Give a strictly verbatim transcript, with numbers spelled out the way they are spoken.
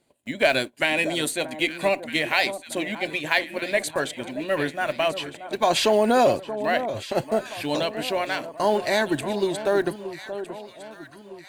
You got to find it in yourself to get crunk, to get hyped, so you can be hyped for the next person. Because remember, it's not about you. It's about showing up. Right. Showing up and showing out. On average, we lose thirty to